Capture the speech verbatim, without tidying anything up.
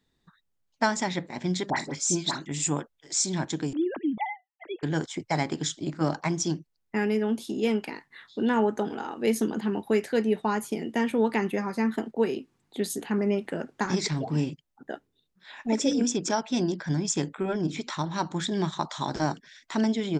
当下是百分之百的欣赏，就是说欣赏这个一个乐趣带来的一个一个安静。还有那种体验感，那我懂了，为什么他们会特地花钱，但是我感觉好像很贵，就是他们那个大非常贵。的。而且有些胶片，你可能有些歌儿你去淘的话不是那么好淘的，他们就是有